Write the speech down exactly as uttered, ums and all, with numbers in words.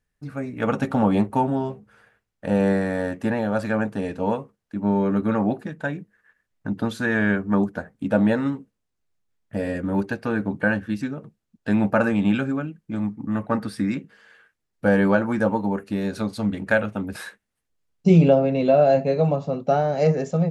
Spotify, y aparte es como bien cómodo. Eh, tiene básicamente de todo, tipo lo que uno busque está ahí. Entonces me gusta. Y también eh, me gusta esto de comprar en físico. Tengo un par de vinilos igual y un- unos cuantos C D, pero igual voy de a poco porque son, son bien caros también. Sí, los vinilos, es que como son tan, es eso